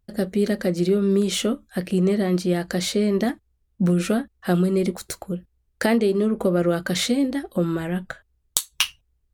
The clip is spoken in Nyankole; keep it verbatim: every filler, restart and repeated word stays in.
Akapiira kagiri omu maisho akaine erangi ya kashenda, bujwa hamwe n'erikutukura kandi aine orukoba rwa kashenda omu maraka.